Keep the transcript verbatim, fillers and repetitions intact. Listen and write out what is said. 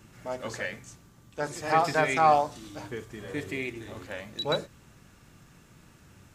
microseconds. Okay. That's how. That's how. fifty, eighty. Okay. What?